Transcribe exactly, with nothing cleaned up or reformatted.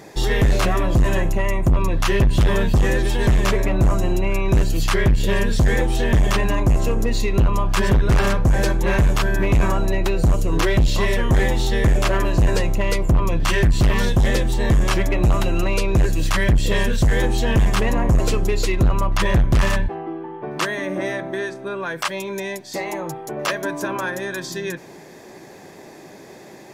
Diamonds in it came from Egyptian. Picking on the lean, the subscription. Then I get your bitch, she love my pimp. Me and my niggas on some rich shit. Diamonds in it came from Egyptian. Picking on the lean, the subscription. Then I get your bitch, she love my pimp. Redhead bitch look like Phoenix. Damn. Every time I hit her, she a